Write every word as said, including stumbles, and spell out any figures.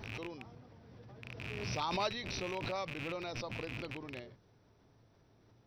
करून सामाजिक सलोखा बिघडवण्याचा प्रयत्न करू नये.